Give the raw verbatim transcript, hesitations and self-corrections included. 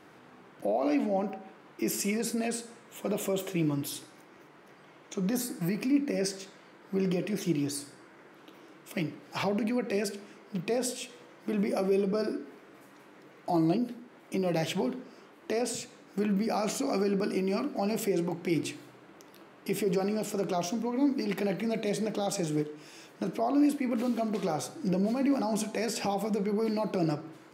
All I want is seriousness for the first three months. So this weekly test will get you serious. Fine. How to give a test? The test will be available online in your dashboard. Test will be also available in your on your Facebook page. If you're joining us for the classroom program, we'll connecting the test in the class as well. The problem is people don't come to class. The moment you announce a test, half of the people will not turn up.